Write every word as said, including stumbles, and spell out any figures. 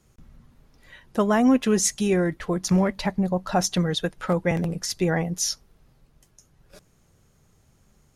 The language was geared towards more technical customers with programming experience.